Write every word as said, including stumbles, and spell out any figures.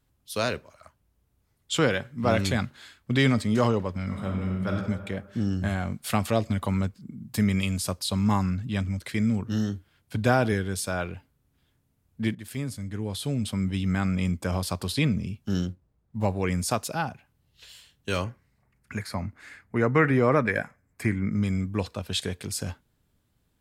Så är det bara. Så är det, verkligen. Mm. Och det är ju någonting jag har jobbat med mig själv nu väldigt mycket. Mm. Eh, framförallt när det kommer till min insats som man gentemot kvinnor. Mm. För där är det så här... Det, det finns en gråzon som vi män inte har satt oss in i. Mm. Vad vår insats är. Ja. Liksom. Och jag började göra det till min blotta förskräckelse.